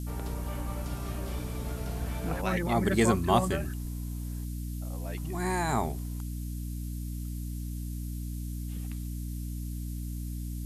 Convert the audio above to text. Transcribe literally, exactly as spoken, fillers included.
I like wow, but he has a muffin. I like it. Wow.